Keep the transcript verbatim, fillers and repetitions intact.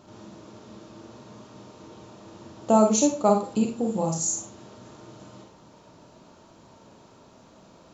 так же как и у вас